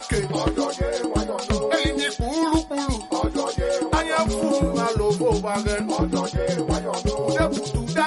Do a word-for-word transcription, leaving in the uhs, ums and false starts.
Ẹni kúrúkúrú. Ayé fún àlòbó bàgẹ́.